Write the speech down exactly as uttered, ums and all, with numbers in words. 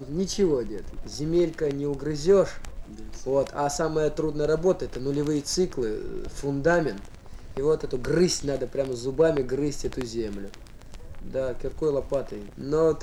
Ничего, дед, земелька не угрызешь. Вот, а самая трудная работа — это нулевые циклы, фундамент. И вот эту грызть надо, прямо зубами грызть эту землю. Да, киркой, лопатой. Но